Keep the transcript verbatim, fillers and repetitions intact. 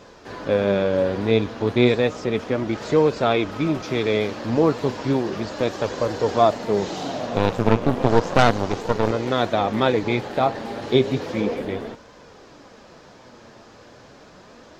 eh, nel poter essere più ambiziosa e vincere molto più rispetto a quanto fatto eh, soprattutto quest'anno, che è stata un'annata maledetta e difficile.